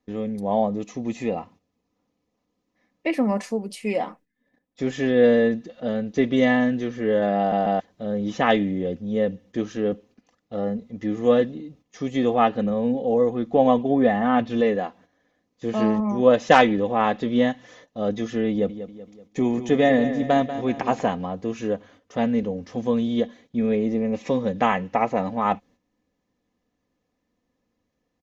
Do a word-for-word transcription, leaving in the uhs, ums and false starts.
所以说你往往都出不去了。为什么出不去呀？就是嗯、呃这边就是嗯、呃一下雨你也就是嗯、呃比如说你出去的话，可能偶尔会逛逛公园啊之类的。就是如哦，果下雨的话，这边呃就是也就这边人一般不会打伞嘛，都是穿那种冲锋衣，因为这边的风很大，你打伞的话